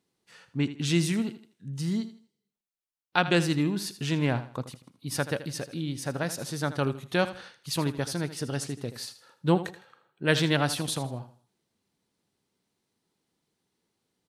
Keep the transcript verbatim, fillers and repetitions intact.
Mais Jésus dit Abasileus Généa, quand il, il, il s'adresse à ses interlocuteurs, qui sont les personnes à qui s'adressent les textes. Donc, la génération sans roi.